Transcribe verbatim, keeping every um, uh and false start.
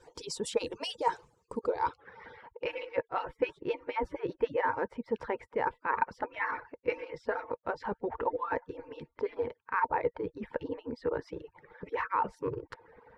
de sociale medier kunne gøre. Øh, og fik en masse idéer og tips og tricks derfra, som jeg øh, så også har brugt over i mit øh, arbejde i foreningen, så at sige. Vi har sådan